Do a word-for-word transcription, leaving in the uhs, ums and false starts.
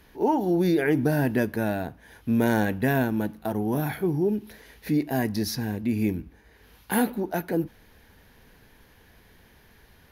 Ughwi ibadaka ma damat arwahuhum fi ajsadihim. Aku akan